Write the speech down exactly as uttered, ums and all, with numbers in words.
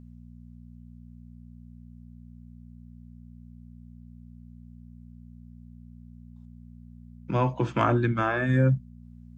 موقف معلم معايا.